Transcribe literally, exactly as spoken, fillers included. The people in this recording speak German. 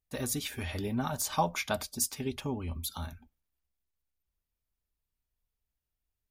er sich für Helena als Hauptstadt des Territoriums ein.